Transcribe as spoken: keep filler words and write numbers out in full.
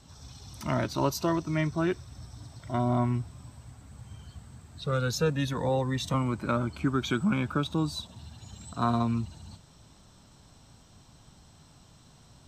Alright, so let's start with the main plate. Um, so as I said, these are all restoned with uh, cubic zirconia crystals. Um,